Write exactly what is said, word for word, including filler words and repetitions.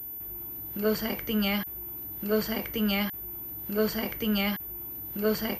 Gak usah acting ya. Gak usah acting ya. Gak usah acting ya. Gak usah